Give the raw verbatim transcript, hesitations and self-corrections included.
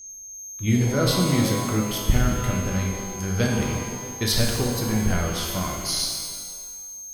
Universal Music Group's parent company, Vivendi, is headquartered in Paris, France.